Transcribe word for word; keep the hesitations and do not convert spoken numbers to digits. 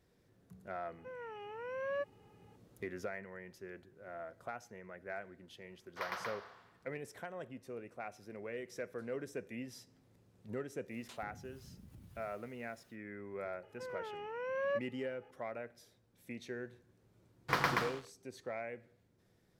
um, a design-oriented uh, class name like that, we can change the design. So, I mean, it's kind of like utility classes in a way, except for notice that these, notice that these classes, uh, let me ask you uh, this question. Media, product, featured, do those describe